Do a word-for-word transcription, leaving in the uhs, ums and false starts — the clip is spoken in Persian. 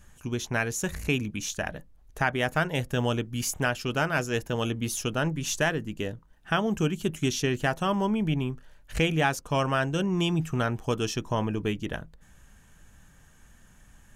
مطلوبش نرسه خیلی بیشتره. طبیعتاً احتمال بیست نشدن از احتمال بیست شدن بیشتره دیگه. همونطوری که توی شرکت ها هم ما میبینیم خیلی از کارمندان نمیتونن پاداش کامل رو بگیرن.